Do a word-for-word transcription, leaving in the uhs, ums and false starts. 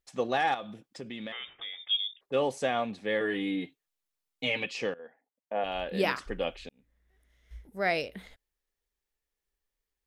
to the lab to be made still sounds very amateur uh, in yeah. its production. Right.